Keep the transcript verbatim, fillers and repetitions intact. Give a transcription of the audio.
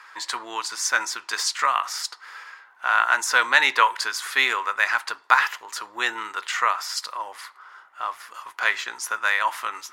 towards a sense of distrust. Uh, and so many doctors feel that they have to battle to win the trust of, of, of patients, that they often